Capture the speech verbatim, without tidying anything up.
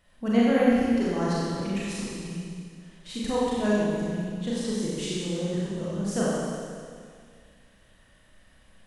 Whenever anything delighted or interested me, she talked it over with me, just as if she were a little girl herself.